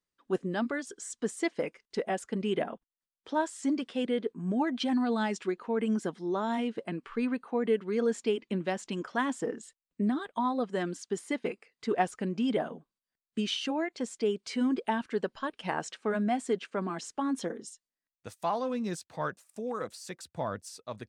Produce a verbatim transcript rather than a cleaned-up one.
with numbers specific to Escondido, plus syndicated more generalized recordings of live and pre-recorded real estate investing classes, not all of them specific to Escondido. Be sure to stay tuned after the podcast for a message from our sponsors. The following is part four of six parts of the